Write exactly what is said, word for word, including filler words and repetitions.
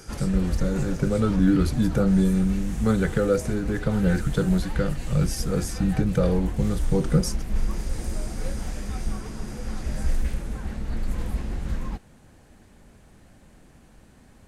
Me gusta el tema de los libros y también, bueno, ya que hablaste de caminar y escuchar música, ¿has, has intentado con los podcasts?